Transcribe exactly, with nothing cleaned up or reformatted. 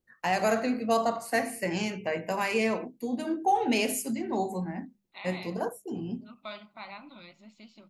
Aí agora eu tenho que voltar para sessenta. Então aí é, tudo é um começo de novo, né? É tudo É, assim. não pode parar, não. Exercício